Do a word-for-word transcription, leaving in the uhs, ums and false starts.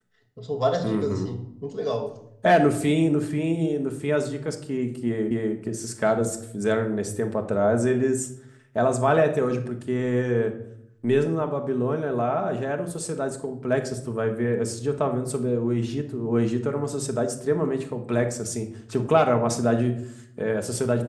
Então são várias dicas assim, Uhum. muito legal. É, no fim, no fim, no fim, as dicas que, que, que, que esses caras que fizeram nesse tempo atrás, eles, elas valem até hoje, porque mesmo na Babilônia lá, já eram sociedades complexas, tu vai ver, esse dia eu tava vendo sobre o Egito, o Egito era uma sociedade extremamente complexa, assim, tipo, claro, é uma cidade, é, a sociedade